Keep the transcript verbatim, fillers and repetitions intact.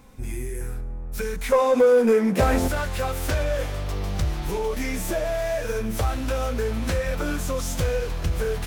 Hier, willkommen im Geistercafé, wo die Seelen wandern im Nebel so still.